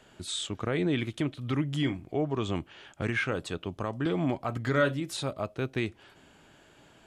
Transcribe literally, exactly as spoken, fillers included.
с Украиной или каким-то другим образом решать эту проблему, отгородиться от этой